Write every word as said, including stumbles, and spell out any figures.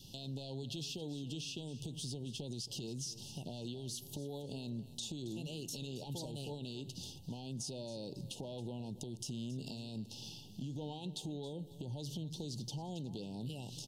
And uh, we're just show, we were just sharing pictures of each other's kids. Uh, yours four and two. And eight. And eight. I'm four sorry, and four and eight. Mine's uh, twelve going on thirteen. And you go on tour. Your husband plays guitar in the band. Yeah.